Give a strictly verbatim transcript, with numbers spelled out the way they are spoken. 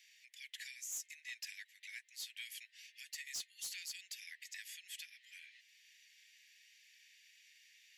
Podcasts in den Tag begleiten zu dürfen. Heute ist Ostersonntag, der fünfte April.